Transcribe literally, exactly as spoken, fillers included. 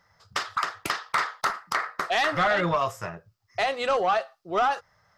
And, Very and, well said. And you know what? We're at